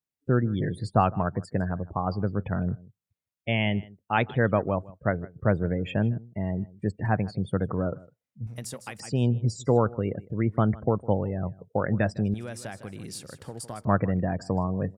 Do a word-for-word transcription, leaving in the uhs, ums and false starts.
thirty years, the stock market's going to have a positive return. And I care about wealth pres preservation and just having some sort of growth. And so I've seen historically a three-fund portfolio or investing in U S equities or a total stock market index along with